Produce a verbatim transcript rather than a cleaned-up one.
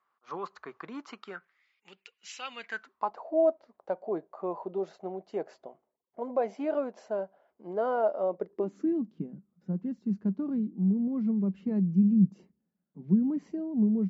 жесткой критики. Вот сам этот подход такой к художественному тексту, он базируется на предпосылке, в соответствии с которой мы можем вообще отделить вымысел, мы можем